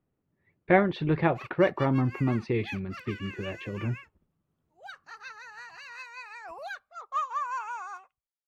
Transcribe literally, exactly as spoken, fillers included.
Parents should look out for correct grammar and pronunciation when speaking to their children.